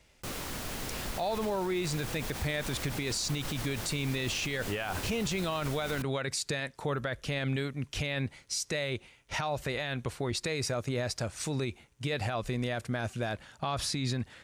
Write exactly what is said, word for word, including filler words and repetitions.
All the more reason to think the Panthers could be a sneaky good team this year. Yeah. Hinging on whether and to what extent quarterback Cam Newton can stay healthy. And before he stays healthy, he has to fully get healthy in the aftermath of that offseason